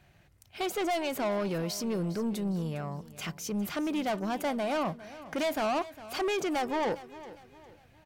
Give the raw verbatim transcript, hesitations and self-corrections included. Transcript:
헬스장에서 열심히 운동 중이에요. 작심 삼 일이라고 하잖아요. 그래서 삼 일 지나고